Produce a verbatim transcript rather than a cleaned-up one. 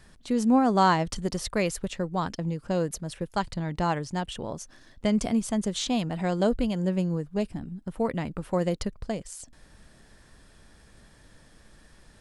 She was more alive to the disgrace which her want of new clothes must reflect on her daughter's nuptials than to any sense of shame at her eloping and living with Wickham a fortnight before they took place.